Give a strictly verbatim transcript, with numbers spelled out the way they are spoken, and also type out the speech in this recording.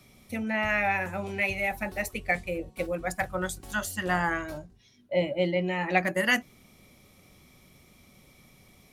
tiene una, una idea fantástica que, que vuelva a estar con nosotros la, eh, Elena, la catedrática.